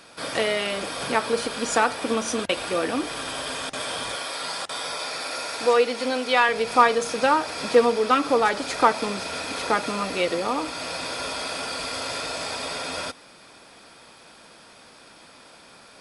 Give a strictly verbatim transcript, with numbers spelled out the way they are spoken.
Ee, yaklaşık bir saat kurumasını bekliyorum. Bu ayırıcının diğer bir faydası da camı buradan kolayca çıkartmamız, çıkartmama geliyor.